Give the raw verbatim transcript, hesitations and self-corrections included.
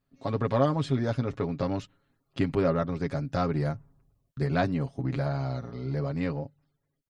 Cuando preparábamos el viaje nos preguntamos quién puede hablarnos de Cantabria, del año jubilar lebaniego,